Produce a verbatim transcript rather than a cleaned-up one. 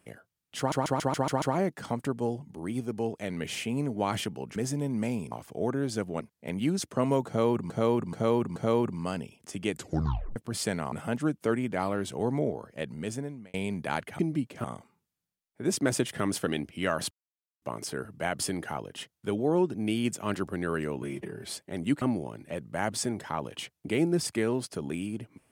Try, try, try, try, try, try a comfortable, breathable, and machine-washable Mizzen and Main off orders of one, and use promo code code code code money to get twenty-five percent off one hundred thirty dollars or more at mizzen and main dot com and become. This message comes from N P R sponsor Babson College. The world needs entrepreneurial leaders, and you come one at Babson College. Gain the skills to lead,